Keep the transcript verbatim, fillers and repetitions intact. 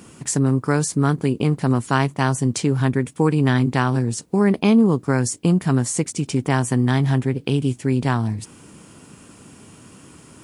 maximum gross monthly income of five thousand two hundred forty-nine dollars or an annual gross income of sixty-two thousand nine hundred eighty-three dollars.